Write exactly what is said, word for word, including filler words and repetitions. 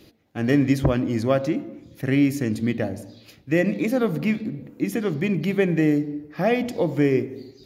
and then this one is what? three centimeters. Then instead of give instead of being given the height of the